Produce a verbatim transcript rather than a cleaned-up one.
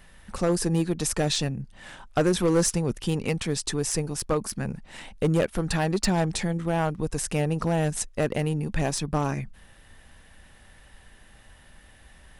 close and eager discussion. Others were listening with keen interest to a single spokesman, and yet from time to time turned round with a scanning glance at any new passer-by.